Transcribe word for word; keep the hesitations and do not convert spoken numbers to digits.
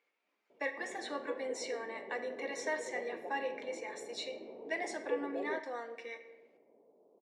Per questa sua propensione ad interessarsi agli affari ecclesiastici, venne soprannominato anche